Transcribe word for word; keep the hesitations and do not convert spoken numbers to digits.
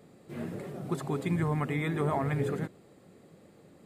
कुछ कोचिंग जो है मटेरियल जो है ऑनलाइन रिसोर्सेज